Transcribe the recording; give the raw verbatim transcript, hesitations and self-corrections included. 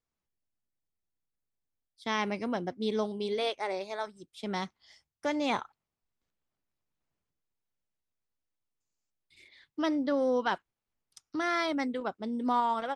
ใช่มันก็เหมือนแบบมีลงมีเลขอะไรให้เราหยิบใช่ไหมก็เนี่ยมันดูแบบไม่มันดูแบบมันมองแล้วแบ